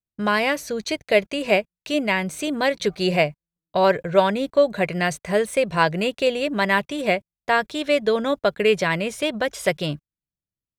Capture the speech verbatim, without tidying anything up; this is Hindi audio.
माया सूचित करती है कि नैन्सी मर चुकी है और रॉनी को घटनास्थल से भागने के लिए मनाती है ताकि वे दोनों पकड़े जाने से बच सकें।